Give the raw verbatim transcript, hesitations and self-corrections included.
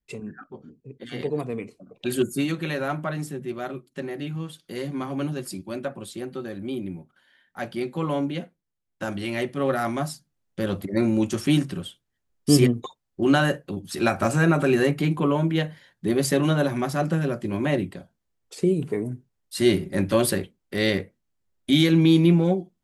Cien- un poco más de mil. El subsidio que le dan para incentivar tener hijos es más o menos del cincuenta por ciento del mínimo. Aquí en Colombia también hay programas, pero tienen muchos filtros. Siendo Ujú. una de- la tasa de natalidad aquí en Colombia debe ser una de las más altas de Latinoamérica. Sí, qué bien. Sí, entonces, eh, y el mínimo